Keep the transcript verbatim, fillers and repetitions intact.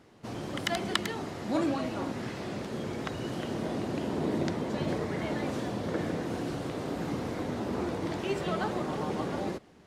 뭐는 뭐냐?